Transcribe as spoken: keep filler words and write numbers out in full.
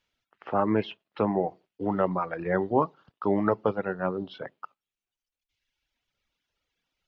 Fa més temor una mala llengua que una pedregada en sec.